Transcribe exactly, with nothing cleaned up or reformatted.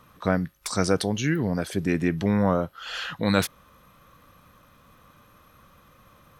quand même très attendu, où on a fait des, des bons... Euh, on a